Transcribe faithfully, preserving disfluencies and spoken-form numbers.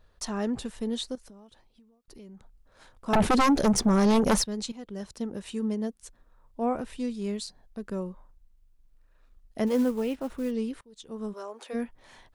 time to finish the thought, he walked in, confident and smiling as when she had left him a few minutes or a few years ago. And in the wave of relief which overwhelmed her